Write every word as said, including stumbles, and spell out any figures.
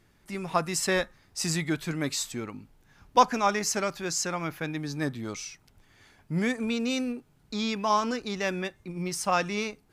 hadise sizi götürmek istiyorum. Bakın aleyhissalatü vesselam Efendimiz ne diyor? Müminin imanı ile misali